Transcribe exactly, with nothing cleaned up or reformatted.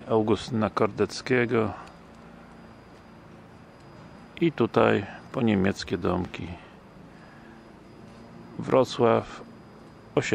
Augustyna Kordeckiego i tutaj po niemieckie domki. Wrocław